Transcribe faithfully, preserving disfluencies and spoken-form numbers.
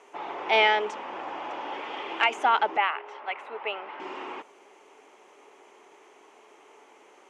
and I saw a bat, like, swooping